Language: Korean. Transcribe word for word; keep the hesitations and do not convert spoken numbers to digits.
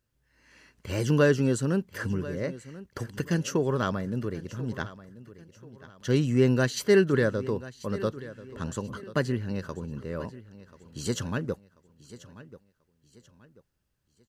대중가요 중에서는 드물게 독특한 추억으로 남아있는 노래이기도 합니다. 저희 유행가 시대를 노래하다도 어느덧 방송 막바지를 향해 가고 있는데요. 이제 정말 몇